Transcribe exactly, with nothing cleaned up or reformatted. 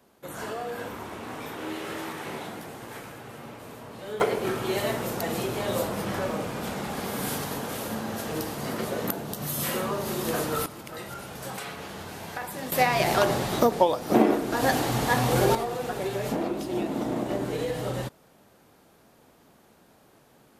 Saya ya, oh pola. Ada, ada.